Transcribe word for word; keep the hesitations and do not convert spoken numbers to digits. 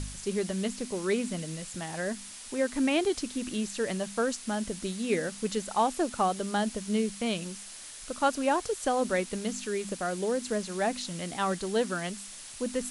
To hear the mystical reason in this matter, we are commanded to keep Easter in the first month of the year, which is also called the month of new things, because we ought to celebrate the mysteries of our Lord's resurrection and our deliverance with the